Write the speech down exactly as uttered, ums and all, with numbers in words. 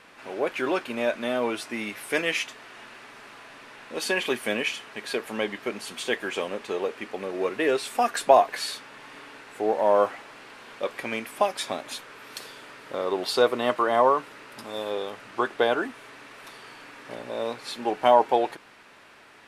Well, what you're looking at now is the finished, essentially finished, except for maybe putting some stickers on it to let people know what it is, fox box for our upcoming fox hunt. A little seven ampere hour uh, brick battery, uh, some little power pole